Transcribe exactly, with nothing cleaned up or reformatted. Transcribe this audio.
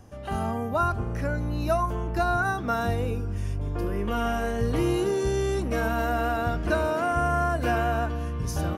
Hawak ang iyong kamay, ito'y maligaya.